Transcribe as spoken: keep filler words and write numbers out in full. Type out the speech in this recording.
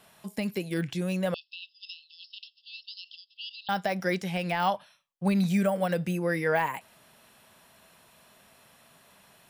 think that you're doing them not that great to hang out when you don't want to be where you're at.